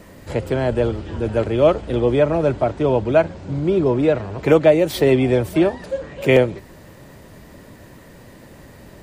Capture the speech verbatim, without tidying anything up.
Gestiones desde el, desde el rigor, el gobierno del Partido Popular, mi gobierno, ¿no? Creo que ayer se evidenció que